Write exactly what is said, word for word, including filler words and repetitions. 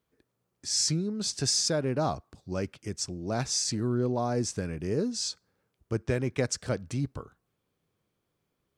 seems to set it up like it's less serialized than it is, but then it gets cut deeper.